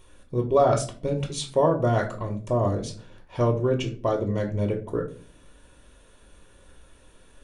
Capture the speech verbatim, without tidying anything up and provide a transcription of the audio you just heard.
The blast bent us far back on thighs, held rigid by the magnetic grip.